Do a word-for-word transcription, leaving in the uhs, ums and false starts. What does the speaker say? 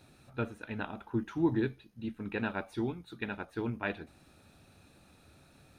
dass es eine Art Kultur gibt, die von Generation zu Generation weitergeht.